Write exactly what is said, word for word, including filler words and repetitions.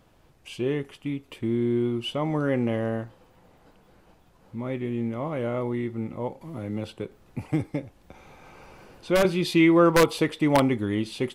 sixty-two, somewhere in there. Might even, oh yeah, we even, oh, I missed it. So as you see, we're about sixty-one degrees,